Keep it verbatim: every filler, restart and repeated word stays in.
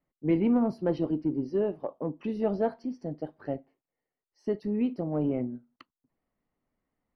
Mais l'immense majorité des œuvres ont plusieurs artistes interprètes, sept ou huit en moyenne.